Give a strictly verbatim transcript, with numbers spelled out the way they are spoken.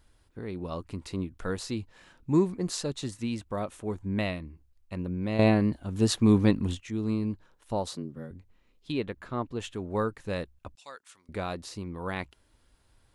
Very well, continued Percy. Movements such as these brought forth men, and the man of this movement was Julian Felsenburgh. He had accomplished a work that, apart from God, seemed miraculous.